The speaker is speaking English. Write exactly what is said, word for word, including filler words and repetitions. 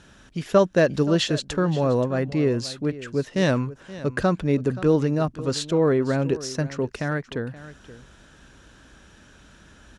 He felt that delicious turmoil of ideas which, with him, accompanied the building up of a story round its central character.